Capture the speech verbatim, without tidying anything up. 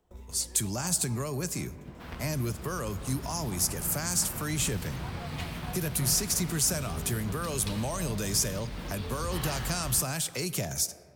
to last and grow with you. And with Burrow, you always get fast, free shipping. Get up to sixty percent off during Burrow's Memorial Day sale at burrow.com slash ACAST.